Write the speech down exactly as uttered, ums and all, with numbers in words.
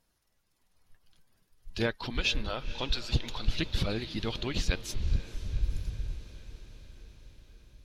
Der Commissioner konnte sich im Konfliktfall jedoch durchsetzen.